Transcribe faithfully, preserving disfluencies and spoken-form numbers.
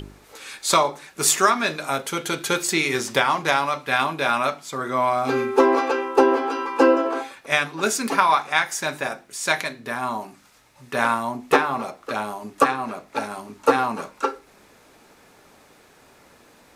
So the strum in uh, Tootsie is down, down, up, down, down, up. So we're going, and listen to how I accent that second down, down, down, up, down, down, up, down, down, up.